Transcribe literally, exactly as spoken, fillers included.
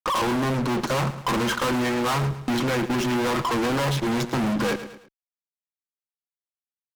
Ahulmentuta, ordezkariengan isla ikusi beharko dela sinesten dute.